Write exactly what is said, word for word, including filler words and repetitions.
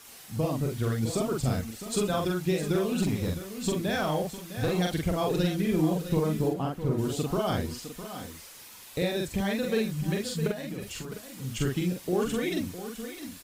bump during the summertime. So now they're getting, they're losing again. So now they have to come out with a new quote-unquote October surprise. And it's kind of a mixed bag of tri- tricking or treating.